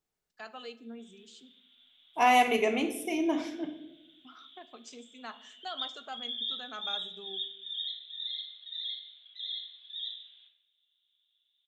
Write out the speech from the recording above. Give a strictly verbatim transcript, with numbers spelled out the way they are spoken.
Cada lei que não existe. Ai, amiga, me ensina. Vou te ensinar. Não, mas tu tá vendo que tudo é na base do